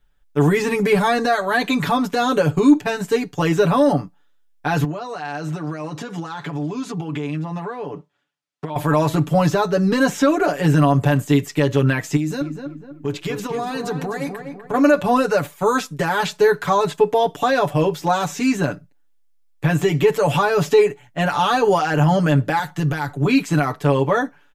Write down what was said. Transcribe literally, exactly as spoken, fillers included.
The reasoning behind that ranking comes down to who Penn State plays at home, as well as the relative lack of losable games on the road. Crawford also points out that Minnesota isn't on Penn State's schedule next season, which gives the Lions a break from an opponent that first dashed their college football playoff hopes last season. Penn State gets Ohio State and Iowa at home in back-to-back weeks in October,